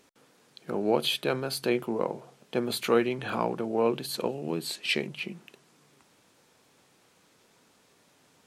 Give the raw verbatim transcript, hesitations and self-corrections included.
You watch them as they grow, demonstrating how the world is always changing.